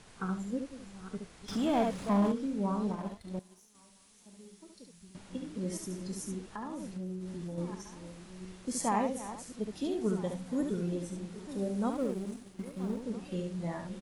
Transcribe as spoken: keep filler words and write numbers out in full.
啊，这个话technology one life was interesting to see elderly boys. Besides, the king would have good reason to a novel if you became them.